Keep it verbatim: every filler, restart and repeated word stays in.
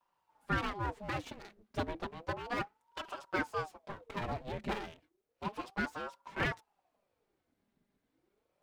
For more information, w w w dot interexpresses dot co dot u k. Interexpresses